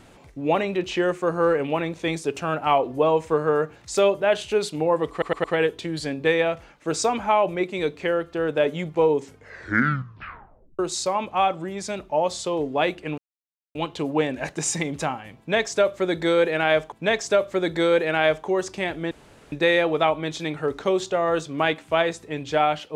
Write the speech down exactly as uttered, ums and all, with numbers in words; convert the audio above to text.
wanting to cheer for her and wanting things to turn out well for her. So that's just more of a cre credit to Zendaya for somehow making a character that you both hate, for some odd reason also like and want to win at the same time. Next up for the good, and I have next up for the good, and I of course can't mention Zendaya without mentioning her co-stars Mike Faist and Josh